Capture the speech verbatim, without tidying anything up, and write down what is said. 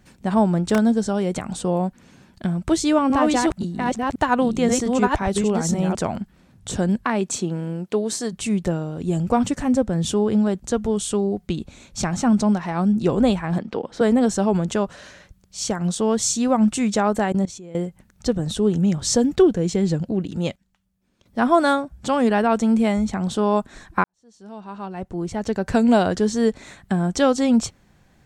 然后我们就那个时候也讲说，嗯，不希望大家以大陆电视剧拍出来那种纯爱情都市剧的眼光去看这本书，因为这部书比想象中的还要有内涵很多，所以那个时候我们就想说希望聚焦在那些这本书里面有深度的一些人物里面。然后呢，终于来到今天，想说啊，是时候好好来补一下这个坑了，就是呃，究竟